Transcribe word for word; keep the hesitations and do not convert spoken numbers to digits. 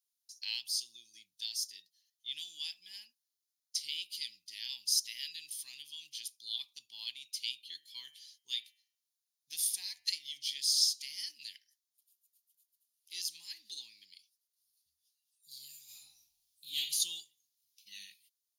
absolutely dusted. You know what, man? Take him down. Stand in front of him. Just block the body. Take your car. Like, the fact that you just stand there is mind-blowing to me. Yeah. Yeah, so... Yeah.